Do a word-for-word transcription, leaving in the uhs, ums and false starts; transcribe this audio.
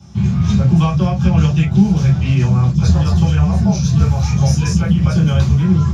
Ça couvre un temps après, on leur découvre et puis on a l'impression de retourner en enfance, justement. C'est ça qui m'a donné tous les nuits.